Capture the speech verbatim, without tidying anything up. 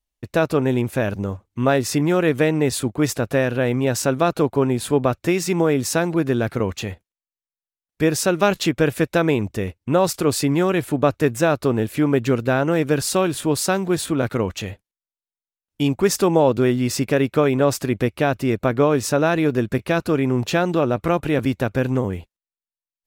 gettato nell'inferno, ma il Signore venne su questa terra e mi ha salvato con il suo battesimo e il sangue della croce. Per salvarci perfettamente, nostro Signore fu battezzato nel fiume Giordano e versò il suo sangue sulla croce. In questo modo egli si caricò i nostri peccati e pagò il salario del peccato rinunciando alla propria vita per noi.